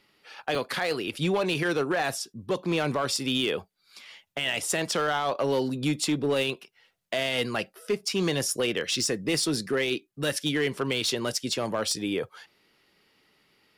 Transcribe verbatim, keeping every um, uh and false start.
I go, Kylie, if you want to hear the rest, book me on Varsity U. And I sent her out a little YouTube link. And like fifteen minutes later, she said, this was great. Let's get your information. Let's get you on Varsity U.